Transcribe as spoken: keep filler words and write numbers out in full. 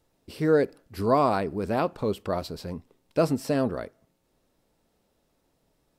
hear it dry without post-processing, doesn't sound right.